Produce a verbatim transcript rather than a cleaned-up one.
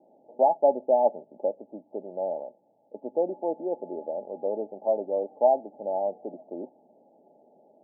Flocked by the thousands to Chesapeake City, Maryland. It's the thirty-fourth year for the event, where boaters and partygoers clog the canal and city streets,